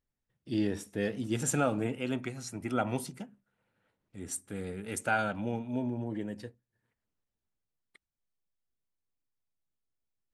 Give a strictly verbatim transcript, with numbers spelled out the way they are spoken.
Y, este, y esa escena donde él empieza a sentir la música, este, está muy, muy, muy, muy bien hecha.